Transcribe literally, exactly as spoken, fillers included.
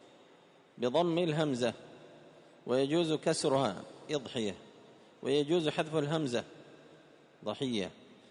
بضم الهمزة، ويجوز كسرها إضحية، ويجوز حذف الهمزة ضحية،